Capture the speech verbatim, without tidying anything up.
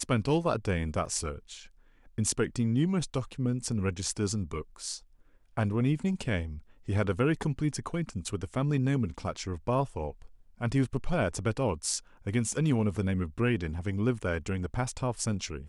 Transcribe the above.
spent all that day in that search, inspecting numerous documents and registers and books, and when evening came, he had a very complete acquaintance with the family nomenclature of Barthorpe, and he was prepared to bet odds against anyone of the name of Braden having lived there during the past half-century.